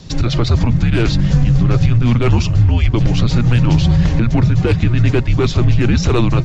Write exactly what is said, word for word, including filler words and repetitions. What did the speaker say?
Traspasa fronteras y en donación de órganos no íbamos a ser menos. El porcentaje de negativas familiares a la donación